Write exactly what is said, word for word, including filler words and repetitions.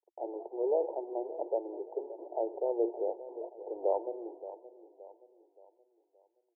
Eine Schnuller kann man ab einem bestimmten Alter wegwerfen, den Daumen nicht.